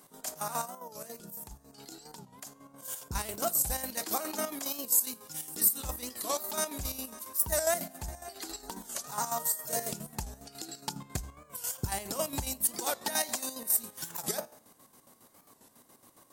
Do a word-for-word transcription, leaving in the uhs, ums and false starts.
always. I know send economy, see, this loving cover me. Stay, I'll stay. I don't mean to bother you, see, I get